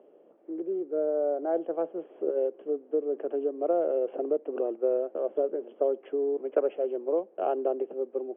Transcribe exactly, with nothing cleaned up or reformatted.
እንግዲህ በናይል ተፋሰስ ትብብር ከተጀመረ ሰንበት ብሏል። በአስራ ዘጠኝ ስልሳዎቹ መጨረሻ ጀምሮ አንዳንድ የትብብር